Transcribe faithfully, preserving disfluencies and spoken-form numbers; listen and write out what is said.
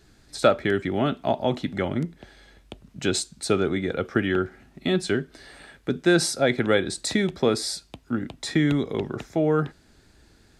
Stop here if you want. I'll, I'll keep going just so that we get a prettier answer. But this I could write as two plus root two over four.